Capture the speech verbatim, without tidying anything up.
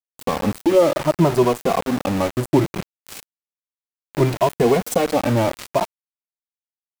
Und früher hat man sowas da ab und an mal gefunden. Und auf der Webseite einer